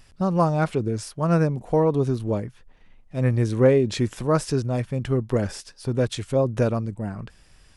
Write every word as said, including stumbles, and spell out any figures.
Not long after this, one of them quarreled with his wife, and in his rage he thrust his knife into her breast so that she fell dead on the ground.